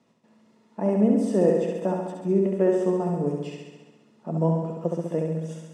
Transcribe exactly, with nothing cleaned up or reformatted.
I am in search of that universal language, among other things.